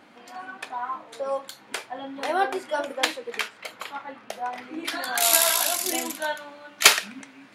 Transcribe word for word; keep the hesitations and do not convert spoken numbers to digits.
So, I want this gum because of this. Alam mo yung ganun.